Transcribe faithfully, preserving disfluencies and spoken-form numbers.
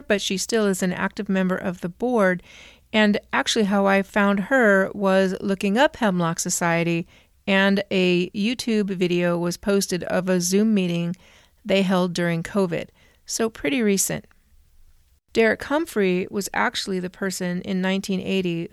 but she still is an active member of the board. And actually how I found her was looking up Hemlock Society, and a YouTube video was posted of a Zoom meeting they held during COVID. So pretty recent. Derek Humphrey was actually the person in nineteen eighty